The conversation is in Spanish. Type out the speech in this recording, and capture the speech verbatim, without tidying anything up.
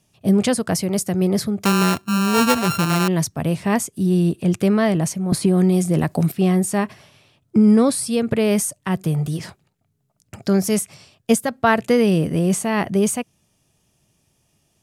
En muchas ocasiones también es un tema muy emocional en las parejas y el tema de las emociones, de la confianza, no siempre es atendido. Entonces, esta parte de, de esa, de esa